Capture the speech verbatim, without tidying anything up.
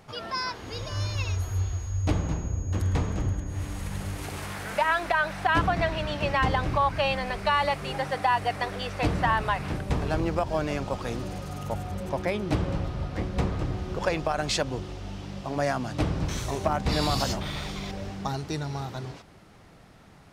Kita, bilis! Daang-daang sako ng hinihinalang cocaine na nagkalat dito sa dagat ng Eastern Samar. Alam niyo ba kung ano yung cocaine? Co cocaine? Cocaine parang shabu. Ang mayaman. Ang party ng mga kano. Panty ng mga kano.